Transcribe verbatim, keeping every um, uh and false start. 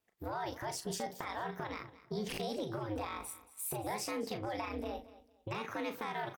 وای کاش میشد فرار کنم. این خیلی گنده است. صداشم که بلنده. نکنه فرار